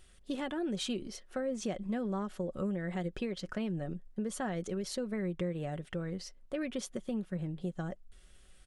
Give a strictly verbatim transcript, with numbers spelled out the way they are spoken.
He had on the shoes, for as yet no lawful owner had appeared to claim them, and besides, it was so very dirty out of doors. They were just the thing for him, he thought.